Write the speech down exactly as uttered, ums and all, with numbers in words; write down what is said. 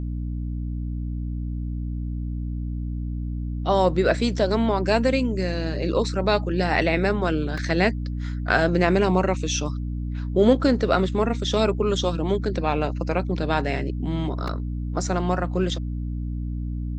اه، بيبقى فيه تجمع جاذرينج، الأسرة بقى كلها، العمام والخالات. آه، بنعملها مرة في الشهر. وممكن تبقى مش مرة في الشهر كل شهر، ممكن تبقى على فترات متباعدة يعني م- آه، مثلا مرة كل شهر.